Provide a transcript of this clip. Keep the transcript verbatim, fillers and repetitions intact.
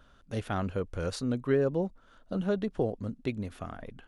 They found her person agreeable, and her deportment dignified.